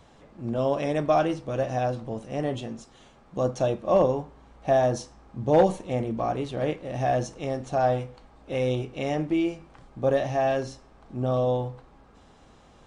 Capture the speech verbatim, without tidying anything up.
no antibodies, but it has both antigens. Blood type O has both antibodies, right? It has anti-A and B, but it has no